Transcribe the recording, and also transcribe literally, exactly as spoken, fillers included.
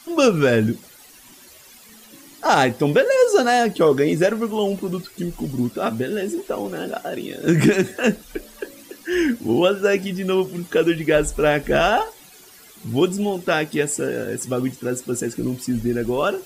velho. Ah, então beleza, né? Aqui, ó, ganhei zero vírgula um produto químico bruto. Ah, beleza então, né, galerinha? Vou passar aqui de novo o purificador de gases pra cá. Vou desmontar aqui essa, esse bagulho de trás espaciais que eu não preciso dele agora.